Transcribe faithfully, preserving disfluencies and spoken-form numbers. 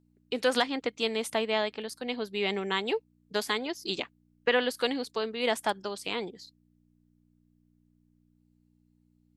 Entonces la gente tiene esta idea de que los conejos viven un año, dos años y ya. Pero los conejos pueden vivir hasta doce años.